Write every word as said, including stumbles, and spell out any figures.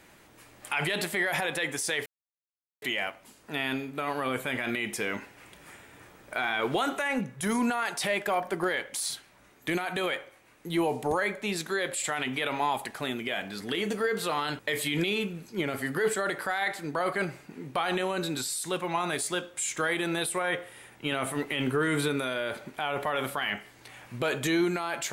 I've yet to figure out how to take the safety app, and don't really think I need to. Uh, one thing, do not take off the grips. Do not do it. You will break these grips trying to get them off to clean the gun. Just leave the grips on. If you need, you know, if your grips are already cracked and broken, buy new ones and just slip them on. They slip straight in this way, you know, from in grooves in the outer part of the frame. But do not try